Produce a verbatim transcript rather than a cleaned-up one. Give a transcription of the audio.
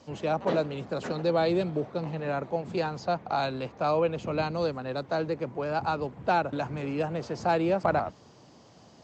anunciadas por la administración de Biden buscan generar confianza al Estado venezolano de manera tal de que pueda adoptar las medidas necesarias para